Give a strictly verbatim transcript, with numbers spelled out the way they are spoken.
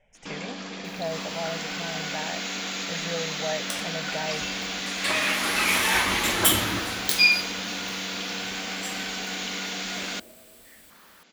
too, because a lot of the time that is really what kind of guides.